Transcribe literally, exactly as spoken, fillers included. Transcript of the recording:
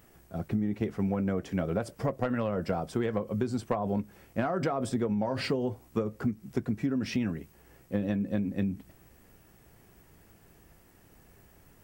uh, communicate from one node to another. That's pr primarily our job. So we have a, a business problem, and our job is to go marshal the, com the computer machinery and, and, and, and